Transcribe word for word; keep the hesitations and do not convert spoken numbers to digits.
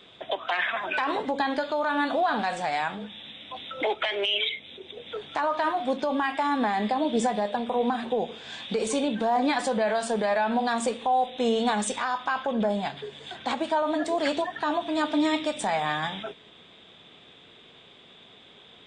Kamu bukan kekurangan uang kan sayang? Bukan, Miss. Kalau kamu butuh makanan, kamu bisa datang ke rumahku. Di sini banyak saudara-saudaramu ngasih kopi, ngasih apapun banyak. Tapi kalau mencuri itu kamu punya penyakit sayang.